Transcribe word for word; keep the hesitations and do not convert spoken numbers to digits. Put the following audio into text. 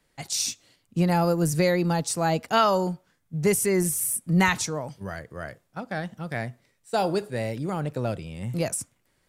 You know, it was very much like, oh, this is natural. Right, right. Okay, okay. So with that, you were on Nickelodeon. Yes.